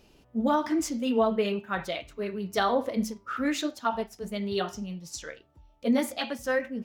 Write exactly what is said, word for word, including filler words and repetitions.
Welcome to the Wellbeing Project, where we delve into crucial topics within the yachting industry. In this episode, we